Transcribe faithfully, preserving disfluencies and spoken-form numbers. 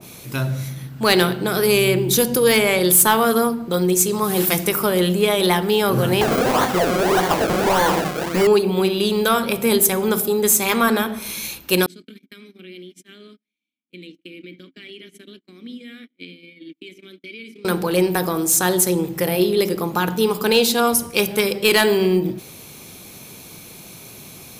¿Qué tal? Bueno, no, eh, yo estuve el sábado donde hicimos el festejo del Día del Amigo con él. Muy, muy lindo. Este es el segundo fin de semana que nosotros estamos organizados en el que me toca ir a hacer la comida. El fin de semana anterior hicimos una polenta con salsa increíble que compartimos con ellos. Este eran...